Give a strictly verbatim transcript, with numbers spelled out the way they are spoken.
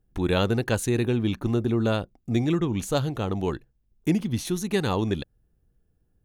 പുരാതന കസേരകൾ വിൽക്കുന്നതിലുള്ള നിങ്ങളുടെ ഉത്സാഹം കാണുമ്പോൾ എനിക്ക് വിശ്വസിക്കാനാവുന്നില്ല.